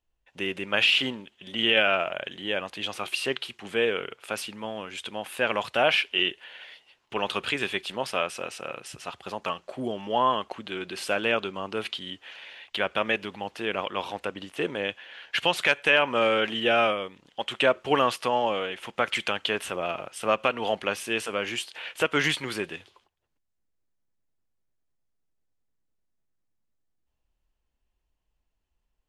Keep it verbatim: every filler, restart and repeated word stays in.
des, des machines liées à, liées à l'intelligence artificielle qui pouvaient euh, facilement justement faire leurs tâches. Et pour l'entreprise, effectivement, ça, ça, ça, ça, ça représente un coût en moins, un coût de, de salaire, de main-d'œuvre qui, qui va permettre d'augmenter leur, leur rentabilité. Mais je pense qu'à terme, euh, l'I A, euh, en tout cas pour l'instant, euh, il faut pas que tu t'inquiètes, ça va, ça va pas nous remplacer, ça va juste, ça peut juste nous aider.